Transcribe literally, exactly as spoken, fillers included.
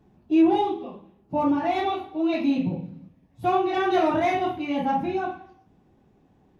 y juntos formaremos un equipo. Son grandes los retos y desafíos